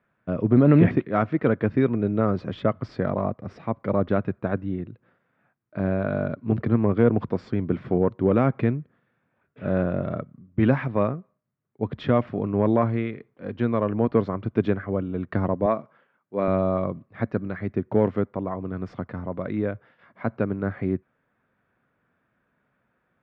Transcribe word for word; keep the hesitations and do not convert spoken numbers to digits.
آه، وبما انه بنحكي. كث- على فكرة كثير من الناس عشاق السيارات أصحاب كراجات التعديل، آه، ممكن هم غير مختصين بالفورد، ولكن آه، بلحظة وقت شافوا انه والله جنرال موتورز عم تتجه نحو الكهرباء، وحتى من ناحية الكورفت طلعوا منها نسخة كهربائية، حتى من ناحية